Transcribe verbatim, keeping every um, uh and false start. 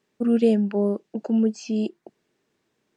w'ururembo rw'umujyi